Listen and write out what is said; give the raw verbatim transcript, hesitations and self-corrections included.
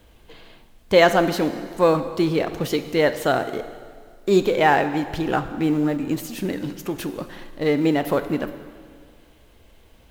Deres ambition for det her projekt, det er altså ikke er, at vi piller ved nogle af de institutionelle strukturer, øh, men at folk netop